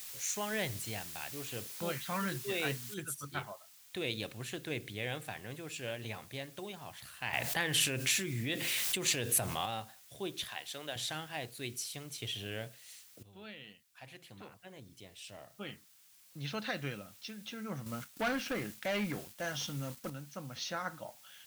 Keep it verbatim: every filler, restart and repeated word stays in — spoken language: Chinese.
双刃剑吧，就是对双刃剑，哎，这个词太好了。对，也不是对别人，反正就是两边都要害。但是至于就是怎么会产生的伤害最轻，其实对还是挺麻烦的一件事儿。对，你说太对了。其实其实就是什么，关税该有，但是呢不能这么瞎搞。